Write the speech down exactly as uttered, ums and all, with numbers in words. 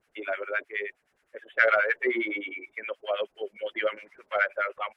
y la verdad que eso se agradece y siendo jugador pues motiva mucho para entrar al campo